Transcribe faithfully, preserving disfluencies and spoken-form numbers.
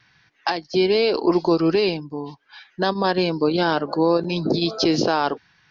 agere urwo rurembo n'amarembo yarwo n'inkike zarwo